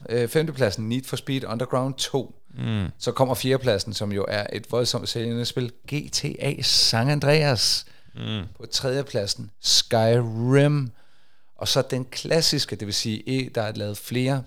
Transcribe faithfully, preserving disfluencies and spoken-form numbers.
Øh, femtepladsen, Need for Speed Underground to. Mm. Så kommer fjerdepladsen, som jo er et voldsomt sælgende spil, G T A San Andreas. Mm. På tredjepladsen, Skyrim. Og så den klassiske, det vil sige, der er lavet flere